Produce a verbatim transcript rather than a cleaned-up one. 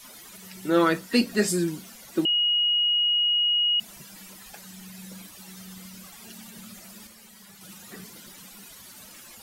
No, I think this is the...